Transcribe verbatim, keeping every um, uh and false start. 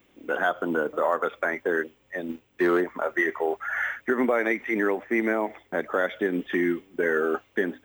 that happened at the Arvest Bank there in Dewey. A vehicle driven by an eighteen-year-old female had crashed into their fenced